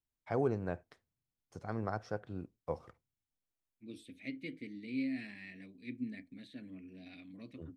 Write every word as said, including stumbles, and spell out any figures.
حاول انك تتعامل معاه بشكل اخر. بص، في حتة اللي هي لو ابنك مثلا ولا مراتك